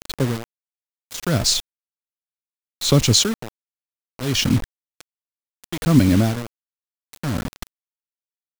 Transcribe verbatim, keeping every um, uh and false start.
to relieve stress. Such a circular relation is becoming a matter of concern.